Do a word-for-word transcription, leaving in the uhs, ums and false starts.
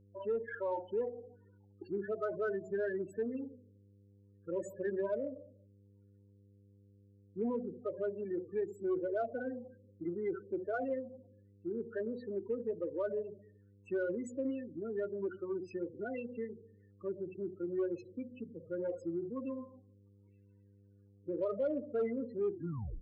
тех шалкет, их обожали террористами, расстреляли, многих посадили в следственные изоляторы, где их пытали, и в конечном итоге обозвали террористами. Но я думаю, что вы все знаете, хоть уж не вспоминали шпильки, повторяться не буду. Назарбаев союз